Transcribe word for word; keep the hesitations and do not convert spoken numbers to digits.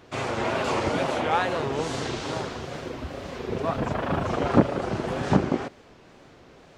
Watch.